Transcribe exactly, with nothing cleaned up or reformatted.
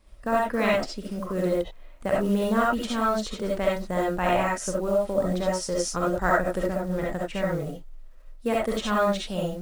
God grant, he concluded, that we may not be challenged to defend them by acts of willful injustice on the part of the government of Germany. Yet the challenge came.